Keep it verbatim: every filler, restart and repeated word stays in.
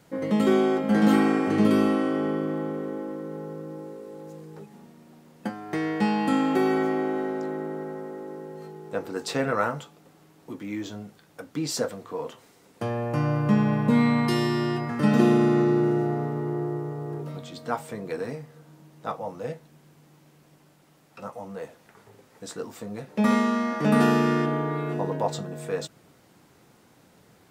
Then for the turnaround, we'll be using a B seven chord. Which is that finger there, that one there, and that one there. This little finger on the bottom of the first.